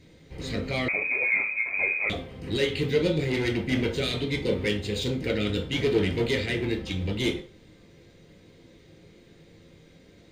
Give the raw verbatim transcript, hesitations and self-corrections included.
सरकार लेखिद्रब महैरोई नुपी मचा अदुगी कॉम्पेंसेशन कनाना पीगदोरिबगे हाइबना चिंबगे